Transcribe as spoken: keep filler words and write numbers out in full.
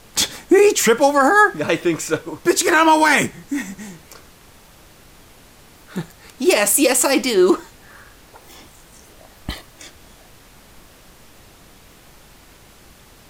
Did he trip over her? I think so. Bitch, get out of my way! Yes, yes, I do.